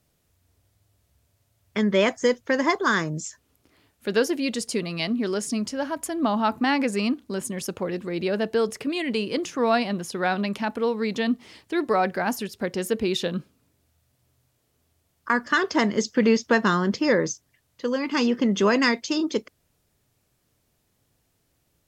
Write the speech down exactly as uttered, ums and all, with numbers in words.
And that's it for the headlines. For those of you just tuning in, you're listening to the Hudson Mohawk Magazine, listener-supported radio that builds community in Troy and the surrounding capital region through broad grassroots participation. Our content is produced by volunteers. To learn how you can join our team to